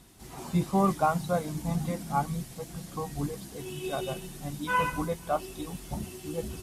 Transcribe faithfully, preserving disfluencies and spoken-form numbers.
Before guns were invented, armies had to throw bullets at each other, and if a bullet touched you, you had to